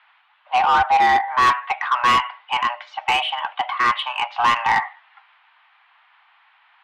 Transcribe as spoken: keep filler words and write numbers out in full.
The orbiter mapped the comet in anticipation of detaching its lander.